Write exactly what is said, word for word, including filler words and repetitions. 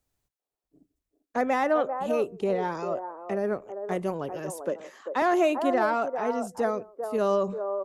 I mean, I don't I mean, I hate don't Get Out, Out, and I don't, and I don't, I don't like I Us, don't but like us, but I don't hate I Get don't Out. Get I Out. just don't, I just don't feel, feel